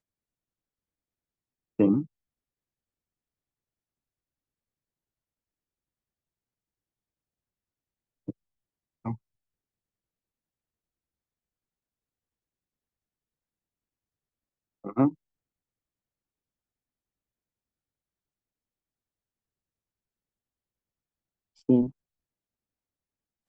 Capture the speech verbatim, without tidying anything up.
Sim. Uhum. Sim.